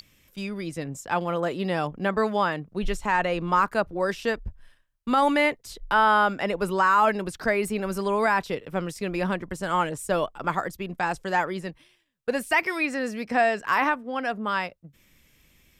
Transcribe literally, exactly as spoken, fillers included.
Few reasons I want to let you know. Number one, we just had a mock-up worship moment, um, and it was loud and it was crazy and it was a little ratchet, if I'm just going to be one hundred percent honest. So my heart's beating fast for that reason. But the second reason is because I have one of my